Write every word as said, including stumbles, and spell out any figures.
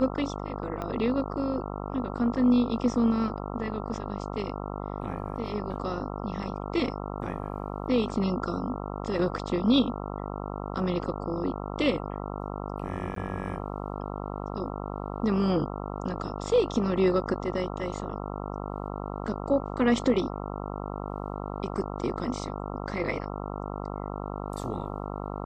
学行きたいから、留学、なんか簡単に行けそうな大学探して、はいはい、で、英語科に入って、はいはい、で、いちねんかん在学中にアメリカこう行って、へー。そう。でも、なんか、正規の留学って大体さ、学校から一人行くっていう感じじゃん。海外の。そうなの？